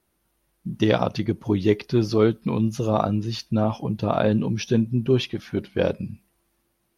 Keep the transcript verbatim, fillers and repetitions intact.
Derartige Projekte sollten unserer Ansicht nach unter allen Umständen durchgeführt werden.